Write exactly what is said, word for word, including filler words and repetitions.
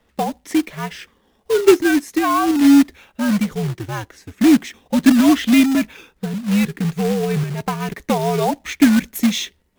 batzig hast. Und es nützt dir auch nichts, wenn dich unterwegs verfliegst. Oder noch schlimmer, wenn irgendwo in einem Bergtal abstürzt.